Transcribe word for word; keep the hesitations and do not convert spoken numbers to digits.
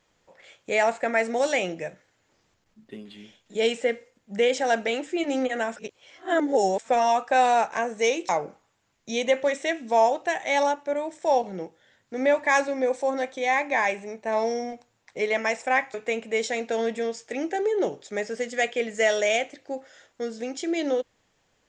E aí ela fica mais molenga. Entendi. E aí você deixa ela bem fininha na amor, coloca azeite e aí depois você volta ela pro forno. No meu caso, o meu forno aqui é a gás, então ele é mais fraco. Eu tenho que deixar em torno de uns trinta minutos. Mas se você tiver aqueles elétricos, uns vinte minutos